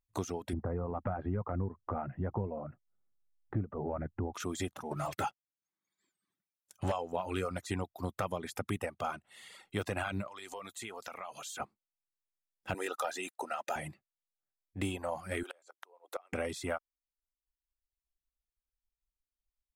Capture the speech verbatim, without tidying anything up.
Pikkusuutinta, jolla pääsi joka nurkkaan ja koloon. Kylpyhuone tuoksui sitruunalta. Vauva oli onneksi nukkunut tavallista pitempään, joten hän oli voinut siivota rauhassa. Hän vilkaisi ikkunaa päin. Dino ei yleensä tuonut Andreisia